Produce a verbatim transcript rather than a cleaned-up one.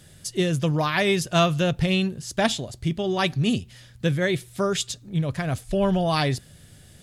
is the rise of the pain specialist, people like me, the very first, you know, kind of formalized